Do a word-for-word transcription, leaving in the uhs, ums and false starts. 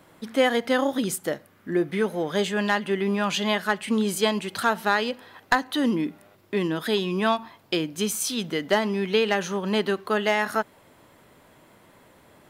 Militaires et terroristes. Le bureau régional de l'Union générale tunisienne du travail a tenu une réunion et décide d'annuler la journée de colère